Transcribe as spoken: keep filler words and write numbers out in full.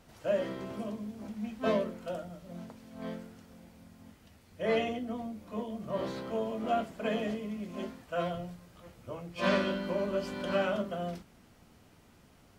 Tengo mi porta e non conosco la fretta, non cerco la strada,